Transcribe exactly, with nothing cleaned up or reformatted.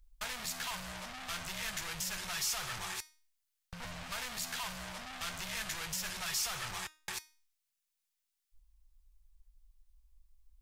My name is Copper. I'm the android sent by Cyberlife. My name is Copper. I'm the android sent by Cyberlife.